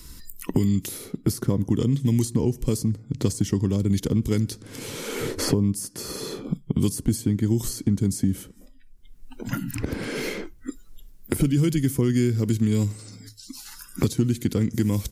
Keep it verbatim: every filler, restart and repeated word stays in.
Und es kam gut an. Man muss nur aufpassen, dass die Schokolade nicht anbrennt, sonst wird es ein bisschen geruchsintensiv. Für die heutige Folge habe ich mir natürlich Gedanken gemacht